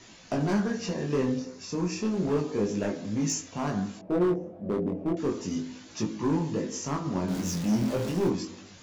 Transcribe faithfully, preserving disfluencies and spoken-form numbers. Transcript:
Another challenge social workers like Miss Tan hold the difficulty to prove that someone is being abused.